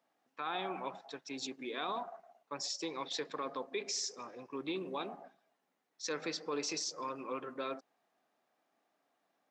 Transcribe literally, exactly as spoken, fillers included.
time of thirty G P L, consisting of several topics, uh, including one, service policies on older adults,